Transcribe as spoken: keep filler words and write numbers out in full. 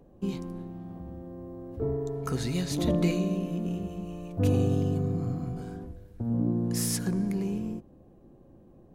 'Cause yesterday came suddenly.